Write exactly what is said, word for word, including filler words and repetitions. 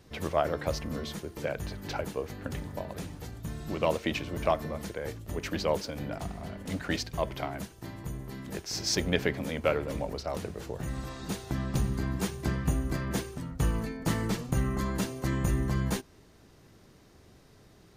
to provide our customers with that type of printing quality with all the features we've talked about today, which results in uh, increased uptime. It's significantly better than what was out there before.